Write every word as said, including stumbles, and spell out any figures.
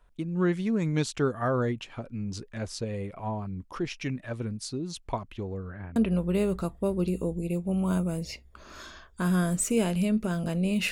In reviewing Mister R H Hutton's essay on Christian evidences popular and buno bureebeka kuba buri obwire bw'omwabazi ahansi hariho empanga n'ensho